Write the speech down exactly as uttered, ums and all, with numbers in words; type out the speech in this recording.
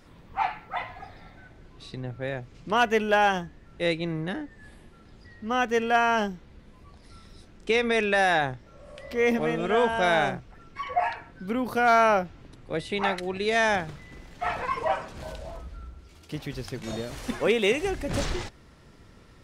شنو فيها؟ ما تلا ايه قلنا ما تلا كامل كامل بروخة بروخة وشينا Julia. ¿Qué chucha se Julia? Oye, ¿le digo el cachete?